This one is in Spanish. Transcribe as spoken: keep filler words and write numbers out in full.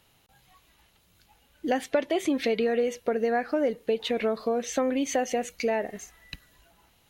Las partes inferiores por debajo del pecho rojo son grisáceas claras.